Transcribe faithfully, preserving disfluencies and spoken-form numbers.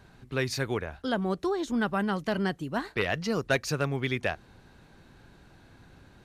I segura. La moto és una bona alternativa? Peatge o taxa de mobilitat?